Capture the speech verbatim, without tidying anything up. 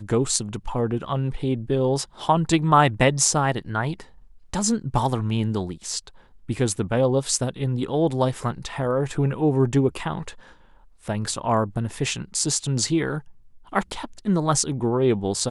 ghosts of departed unpaid bills haunting my bedside at night doesn't bother me in the least, because the bailiffs that in the old life lent terror to an overdue account, thanks to our beneficent systems here, are kept in the less agreeable set